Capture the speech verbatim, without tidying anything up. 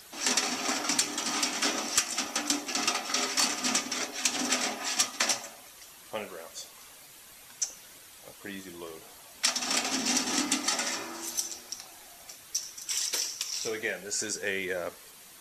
one hundred rounds. Pretty easy to load. So again, this is a uh,